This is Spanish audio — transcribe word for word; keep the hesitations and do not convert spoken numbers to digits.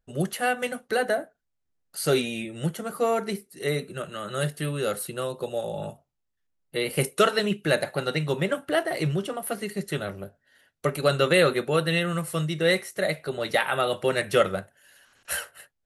mucha menos plata, soy mucho mejor, dis- eh, no, no, no distribuidor, sino como eh, gestor de mis platas. Cuando tengo menos plata es mucho más fácil gestionarla. Porque cuando veo que puedo tener unos fonditos extra, es como ya me hago poner Jordan.